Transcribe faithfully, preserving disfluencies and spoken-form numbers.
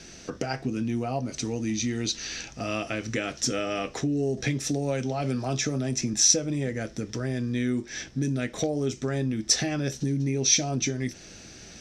back with a new album after all these years. Uh, I've got uh, cool Pink Floyd live in Montreux nineteen seventy. I got the brand new Midnight Callers, brand new Tanith, new Neil Schon, Journey